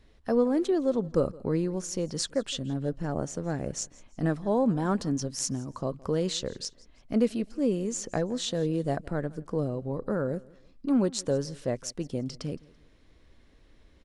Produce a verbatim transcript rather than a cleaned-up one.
I will lend you a little book where you will see a description of a palace of ice, and of whole mountains of snow called glaciers, and if you please, I will show you that part of the globe or earth in which those effects begin to take place.